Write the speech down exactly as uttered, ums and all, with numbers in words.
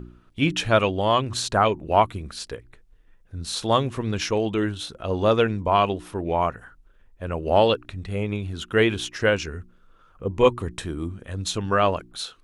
Each had a long, stout walking stick, and slung from the shoulders a leathern bottle for water, and a wallet containing his greatest treasure, a book or two, and some relics.